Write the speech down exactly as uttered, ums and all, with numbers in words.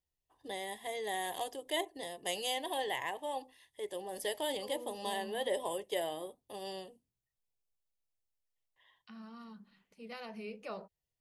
nè hay là AutoCAD nè, bạn nghe nó hơi lạ phải không? Thì tụi mình sẽ có những cái Ừ, phần ừ. mềm đó để hỗ trợ. Ừ. À, thì ra là thế, kiểu